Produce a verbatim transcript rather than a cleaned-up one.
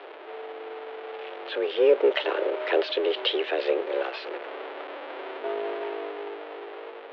Zu jedem Klang kannst du dich tiefer sinken lassen.